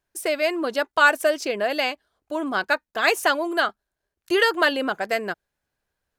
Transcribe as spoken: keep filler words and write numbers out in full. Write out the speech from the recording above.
Seven म्हजें parcel शेणयलें पूण म्हाका कांयच सांगुंक ना. तिडक मारली म्हाका तेन्ना.